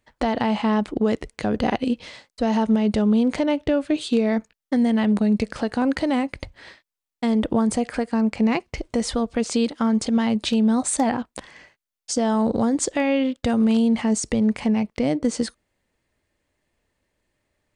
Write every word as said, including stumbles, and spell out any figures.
that I have with GoDaddy. So I have my domain connect over here, and then I'm going to click on connect. And once I click on connect, this will proceed onto my Gmail setup. So once our domain has been connected, this is